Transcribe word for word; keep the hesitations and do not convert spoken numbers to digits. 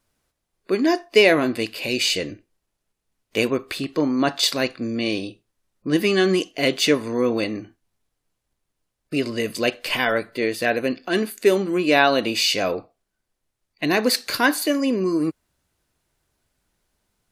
were not there on vacation. They were people much like me, living on the edge of ruin. We lived like characters out of an unfilmed reality show, and I was constantly moving